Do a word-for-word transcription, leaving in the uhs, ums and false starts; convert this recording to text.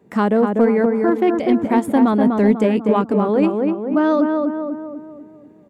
Cuddle for your perfect impress them on the third date guacamole? Well,